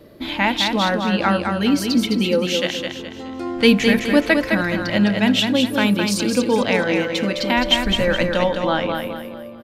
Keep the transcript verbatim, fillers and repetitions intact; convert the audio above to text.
Hatched larvae are released into the ocean. They drift with the current and eventually find a suitable area to attach for their adult life.